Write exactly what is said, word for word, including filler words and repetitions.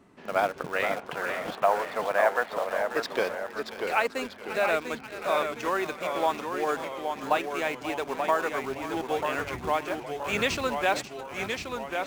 no matter if it rains or snows or whatever. So it's good. It's good. I think that a ma uh, majority of the people on the board like the idea that we're part of a renewable energy project. The initial invest, the initial investment.